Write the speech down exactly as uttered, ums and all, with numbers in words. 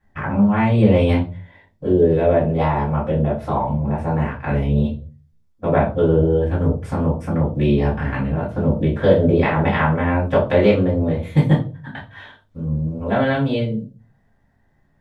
ขังไว้อะไรเงี้ยเออก็บรรยายมาเป็นแบบสองลักษณะอะไรอย่างนี้ก็แบบเออสนุกสนุกสนุกดีครับอ่านก็สนุกดีเพลินดีอ่านไปอ่านมาจบไปเล่มหนึ่งเลยอืมแล้วแล้วมี